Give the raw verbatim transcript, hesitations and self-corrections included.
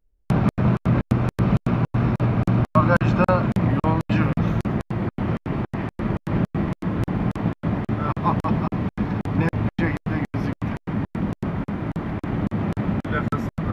Bagajda yolcu. Net bir şekilde gözüktü. Plakasında.